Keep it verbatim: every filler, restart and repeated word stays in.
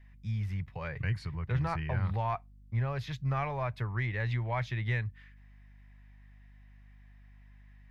easy play. Makes it look There's easy, not yeah. a lot, you know, it's just not a lot to read. As you watch it again,